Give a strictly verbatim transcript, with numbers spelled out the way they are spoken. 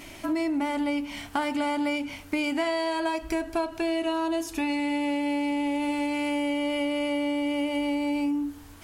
Me madly, I gladly be there like a puppet on a string.